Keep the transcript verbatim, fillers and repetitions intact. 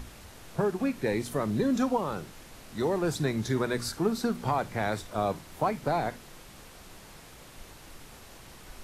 Heard weekdays from noon to one. You're listening to an exclusive podcast of Fight Back